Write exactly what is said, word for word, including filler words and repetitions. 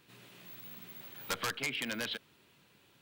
The furcation in this